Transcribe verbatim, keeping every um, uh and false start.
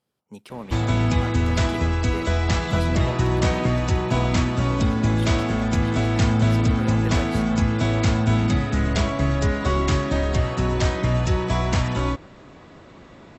に興味があった時があって、昔の本とか